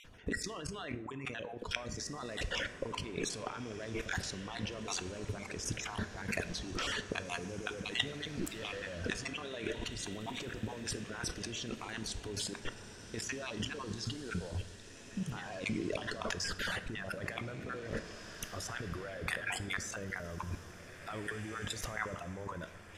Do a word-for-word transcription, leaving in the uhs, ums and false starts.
It's not. It's not like winning at all costs. It's not like, okay, so I'm a right back, so my job as a right back is to track back and to, uh, blah, blah, blah, blah. You know what I mean? Yeah, yeah. It's not like, okay, so when you get the ball into the last position, I am supposed to. It's like, you know, just give me the ball. I, I got this. Yeah, like I remember I was talking to Greg and he was saying, um, I, we were just talking about that moment